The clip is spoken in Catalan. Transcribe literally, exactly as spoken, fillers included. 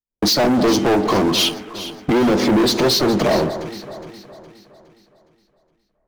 Vessant dos balcons i una finestra central.